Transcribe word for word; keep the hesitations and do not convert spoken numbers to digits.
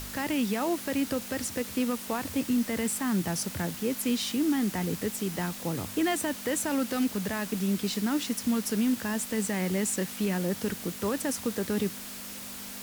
care i-a oferit o perspectivă foarte interesantă asupra vieții și mentalității de acolo. Inesa, te salutăm cu drag din Chișinău și îți mulțumim că astăzi ai ales să fii alături cu toți ascultătorii